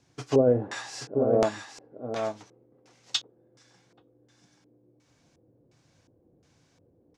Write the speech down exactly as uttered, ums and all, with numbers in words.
play. Uh, um,